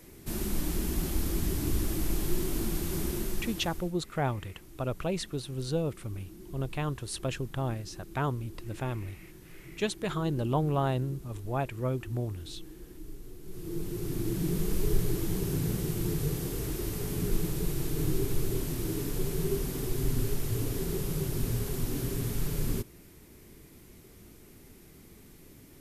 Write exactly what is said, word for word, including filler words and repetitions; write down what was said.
Tree Chapel was crowded, but a place was reserved for me on account of special ties that bound me to the family, just behind the long line of white-robed mourners.